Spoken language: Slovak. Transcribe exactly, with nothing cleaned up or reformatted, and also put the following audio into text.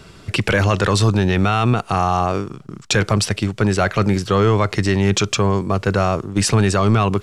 Taký prehľad rozhodne nemám a čerpám z takých úplne základných zdrojov a keď je niečo, čo ma teda vyslovene zaujíma alebo